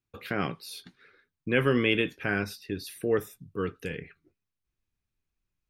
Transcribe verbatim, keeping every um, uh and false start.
accounts, never made it past his fourth birthday.